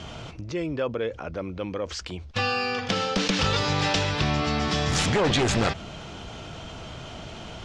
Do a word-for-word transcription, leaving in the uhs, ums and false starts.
Dzień dobry, Adam Dąbrowski. W zgodzie z